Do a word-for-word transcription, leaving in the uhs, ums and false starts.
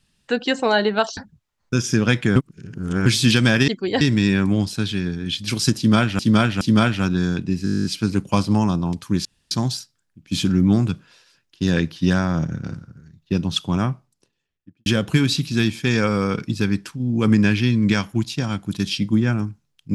Tokyo sans aller voir Ça, c'est vrai que euh, je suis jamais allé, Shibuya. mais euh, bon, ça, j'ai j'ai toujours cette image, cette image, cette image là, de- des espèces de croisements là dans tous les sens, et puis c'est le monde qui a, qui a, euh, qui a dans ce coin-là. Et puis, j'ai appris aussi qu'ils avaient fait, euh, ils avaient tout aménagé une gare routière à côté de Shibuya là.